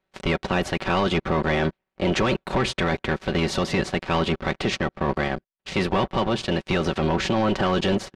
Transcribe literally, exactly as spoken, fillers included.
the Applied Psychology program and Joint Course Director for the Associate Psychology Practitioner program. She's well published in the fields of emotional intelligence,